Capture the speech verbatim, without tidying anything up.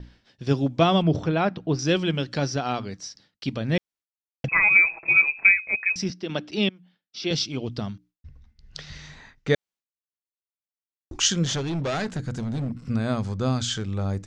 ורובם המוחלט עוזב למרכז הארץ, כי בנגב סיסטם מתאים שישאיר אותם. כשנשארים בהייטק, אתם יודעים, תנאי העבודה של ההייטק